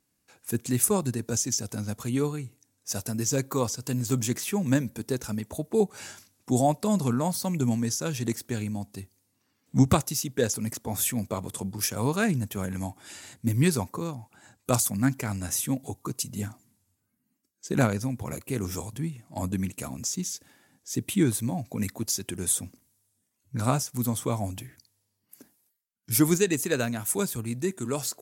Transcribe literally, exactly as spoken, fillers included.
Faites l'effort de dépasser certains a priori, certains désaccords, certaines objections, même peut-être à mes propos, pour entendre l'ensemble de mon message et l'expérimenter. Vous participez à son expansion par votre bouche à oreille, naturellement, mais mieux encore, par son incarnation au quotidien. C'est la raison pour laquelle aujourd'hui, en deux mille quarante-six, c'est pieusement qu'on écoute cette leçon. Grâce vous en soit rendue. Je vous ai laissé la dernière fois sur l'idée que lorsqu'on